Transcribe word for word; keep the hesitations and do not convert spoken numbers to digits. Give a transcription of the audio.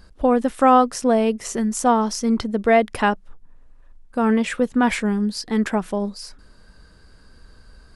Pour the frog's legs and sauce into the bread cup. Garnish with mushrooms and truffles.